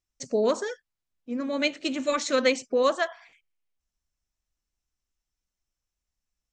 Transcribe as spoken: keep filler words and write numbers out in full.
esposa, e no momento que divorciou da esposa,